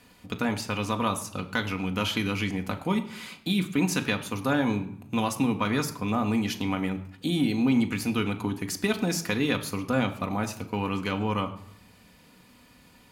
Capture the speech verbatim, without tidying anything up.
Пытаемся разобраться, как же мы дошли до жизни такой, и, в принципе, обсуждаем новостную повестку на нынешний момент. И мы не претендуем на какую-то экспертность, скорее обсуждаем в формате такого разговора